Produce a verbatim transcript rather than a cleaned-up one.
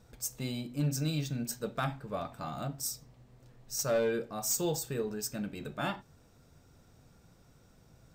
Put the Indonesian to the back of our cards. So our source field is going to be the back.